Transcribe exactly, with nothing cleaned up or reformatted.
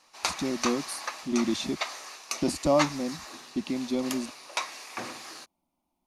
Stauberg's leadership, the Stahlhelm became Germany's